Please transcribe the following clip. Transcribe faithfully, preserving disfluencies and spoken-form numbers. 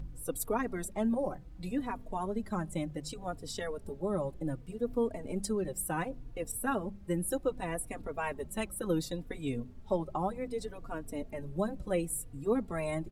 subscribers, and more. Do you have quality content that you want to share with the world in a beautiful and intuitive site? If so, then Superpass can provide the tech solution for you. Hold all your digital content in one place, your brand,